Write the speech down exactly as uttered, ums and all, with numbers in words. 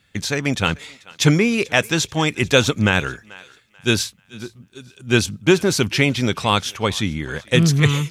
It's saving time. To me, at this point, it doesn't matter. This this business of changing the clocks twice a year, it's, mm-hmm.